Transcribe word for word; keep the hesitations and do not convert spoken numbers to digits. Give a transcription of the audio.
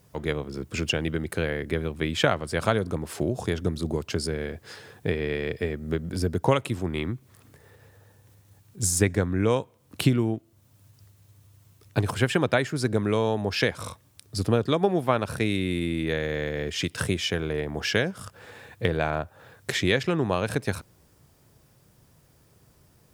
או גבר, וזה פשוט שאני במקרה גבר ואישה, אבל זה יכול להיות גם הפוך, יש גם זוגות שזה זה בכל הכיוונים. זה גם לא, כאילו, אני חושב שמתישהו זה גם לא מושך. זאת אומרת, לא במובן הכי אה, שטחי של אה, מושך, אלא כשיש לנו מערכת יח...